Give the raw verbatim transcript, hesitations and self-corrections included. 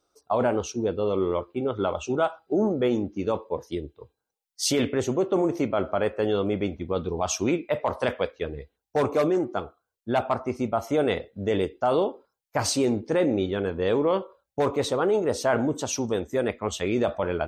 ahora nos sube a todos los lorquinos la basura un veintidós por ciento. Si el presupuesto municipal para este año dos mil veinticuatro va a subir, es por tres cuestiones. Porque aumentan las participaciones del Estado casi en tres millones de euros, porque se van a ingresar muchas subvenciones conseguidas por el